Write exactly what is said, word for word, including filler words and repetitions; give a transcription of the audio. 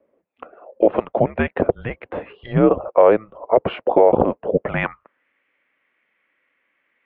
Offenkundig liegt hier ein Abspracheproblem.